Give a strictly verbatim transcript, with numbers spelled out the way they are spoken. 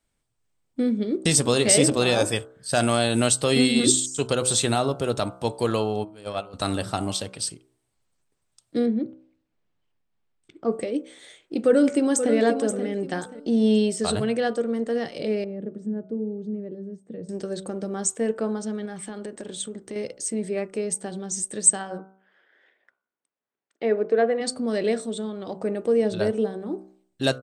Ujú, Sí, se ok, podría, sí, se podría wow. decir. O sea, no, eh, no estoy súper obsesionado, pero tampoco lo veo algo tan lejano, o sea que sí. Ok. Y por último estaría la tormenta. Y se ¿Vale? supone que la tormenta eh, representa tus niveles de estrés. Entonces, cuanto más cerca o más amenazante te resulte, significa que estás más estresado. Eh, tú la tenías como de lejos o, no- o que no podías La, verla, ¿no? la